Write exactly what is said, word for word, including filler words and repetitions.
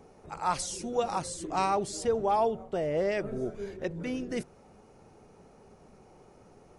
A sua, a, a, o seu alter ego é bem definido.